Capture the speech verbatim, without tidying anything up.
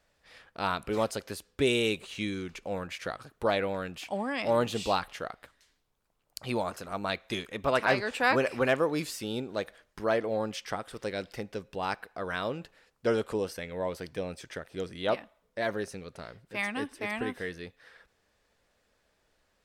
Uh, but he wants like this big, huge orange truck, like bright orange, orange, orange and black truck. He wants it. I'm like, dude, but like, Tiger I, truck? When, whenever we've seen like bright orange trucks with like a tint of black around, they're the coolest thing. And we're always like, Dylan's your truck. He goes, yep, yeah. every single time. Fair it's, enough. It's, fair it's enough. Pretty crazy.